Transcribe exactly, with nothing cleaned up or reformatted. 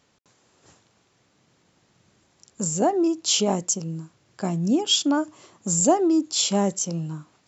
замечательно конечно замечательно